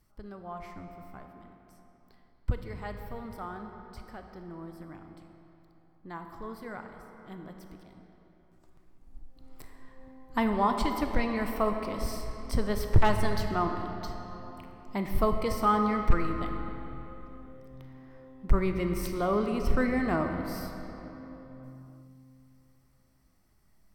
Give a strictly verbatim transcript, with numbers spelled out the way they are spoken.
in the washroom for five minutes. Put your headphones on to cut the noise around you. Now close your eyes and let's begin. I want you to bring your focus to this present moment and focus on your breathing. Breathe in slowly through your nose